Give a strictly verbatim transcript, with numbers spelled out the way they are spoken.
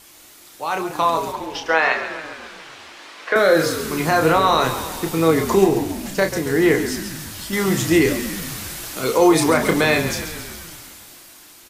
Why do we call it the cool strand? Because when you have it on, people know you're cool. Protecting your ears, huge deal. I always recommend